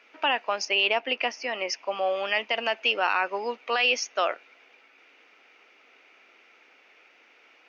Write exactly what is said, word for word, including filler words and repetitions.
para conseguir aplicaciones como una alternativa a Google Play Store.